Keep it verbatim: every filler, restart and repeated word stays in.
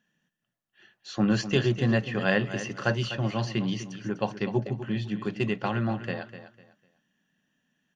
Son austérité naturelle et ses traditions jansénistes le portaient beaucoup plus du côté des parlementaires.